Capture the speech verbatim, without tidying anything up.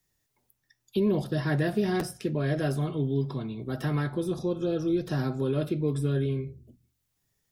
این نقطه هدفی هست که باید از آن عبور کنیم و تمرکز خود را روی تحولاتی بگذاریم